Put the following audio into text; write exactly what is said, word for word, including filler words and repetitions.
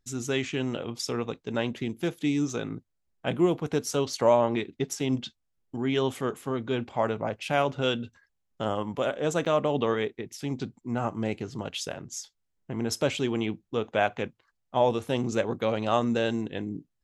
of sort of like the nineteen fifties, and I grew up with it so strong. It, it seemed real for, for a good part of my childhood. Um, but as I got older, it, it seemed to not make as much sense. I mean, especially when you look back at all the things that were going on then, and